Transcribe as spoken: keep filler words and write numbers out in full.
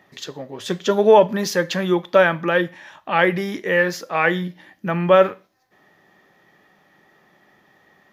शिक्षकों को शिक्षकों को अपनी शैक्षणिक योग्यता, employ I D, S I number